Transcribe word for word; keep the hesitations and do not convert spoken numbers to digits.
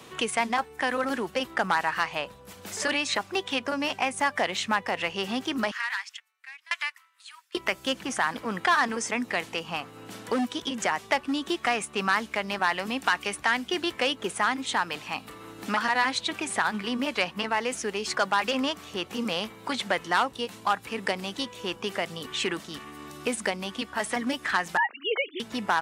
किसान अब करोड़ों रुपए कमा रहा है। सुरेश अपने खेतों में ऐसा करिश्मा कर रहे हैं कि महाराष्ट्र, कर्नाटक, यूपी तक के किसान उनका अनुसरण करते हैं। उनकी ईजाद तकनीकी का इस्तेमाल करने वालों में पाकिस्तान के भी कई किसान शामिल हैं। महाराष्ट्र के सांगली में रहने वाले सुरेश कबाडे ने खेती में कुछ बदलाव किए और फिर गन्ने की खेती करनी शुरू की। इस गन्ने की फसल में खास बात ये रही कि